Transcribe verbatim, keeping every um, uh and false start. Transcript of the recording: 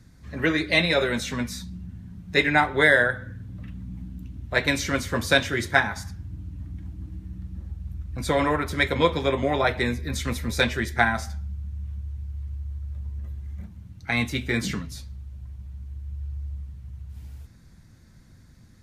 and really any other instruments, they do not wear like instruments from centuries past. And so in order to make them look a little more like the instruments from centuries past, I antique the instruments.